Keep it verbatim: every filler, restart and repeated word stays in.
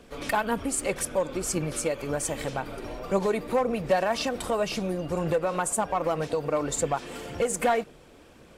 კანაფის ექსპორტის ინიციატივას ეხება. Როგორი ფორმით და რა შემთხვევაში მიუბრუნდება მას საპარლამენტო უმრავლესობა. ეს გაი